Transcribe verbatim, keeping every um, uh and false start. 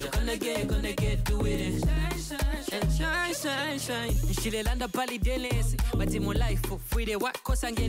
Gonna get, gonna get to it. And shine, shine, shine. She dey land up ali dance, but in my life, we dey what cause I get